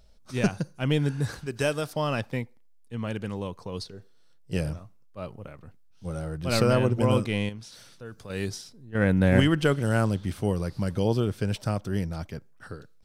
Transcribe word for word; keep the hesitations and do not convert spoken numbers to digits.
Yeah. I mean, the, the deadlift one, I think it might have been a little closer. Yeah. You know, but whatever. Whatever. Whatever so that would have been World a, Games, third place. You're in there. We were joking around like before. Like my goals are to finish top three and not get hurt.